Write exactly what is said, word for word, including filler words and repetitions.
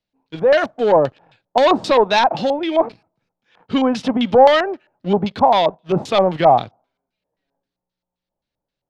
Therefore, also that Holy One who is to be born will be called the Son of God.